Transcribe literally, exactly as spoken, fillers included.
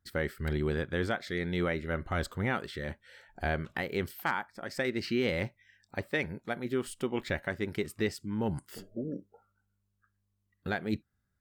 is very familiar with it. There's actually a new Age of Empires coming out this year. Um, in fact, I say this year, I think, let me just double check. I think it's this month. Ooh. Let me